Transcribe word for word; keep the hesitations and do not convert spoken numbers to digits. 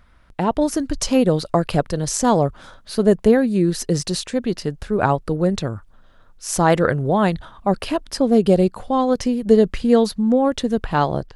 Apples and potatoes are kept in a cellar so that their use is distributed throughout the winter. Cider and wine are kept till they get a quality that appeals more to the palate.